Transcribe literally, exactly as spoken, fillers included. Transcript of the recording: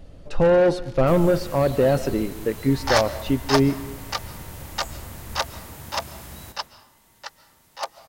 Toll's boundless audacity that Gustav cheaply